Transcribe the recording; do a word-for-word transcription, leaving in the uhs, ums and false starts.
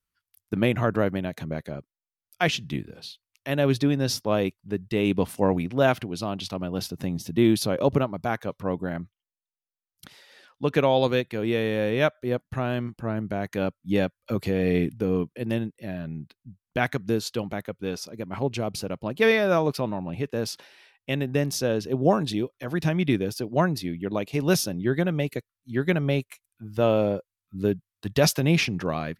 The main hard drive may not come back up. I should do this. And I was doing this like the day before we left. It was on just on my list of things to do. So I open up my backup program, look at all of it, go, yeah, yeah, yep, yep, prime, prime backup, yep, okay, the and then and back up this, don't back up this. I got my whole job set up. I'm like, yeah, yeah, that looks all normal. Hit this. And it then says, it warns you every time you do this, it warns you. You're like, hey, listen, you're gonna make a you're gonna make the the the destination drive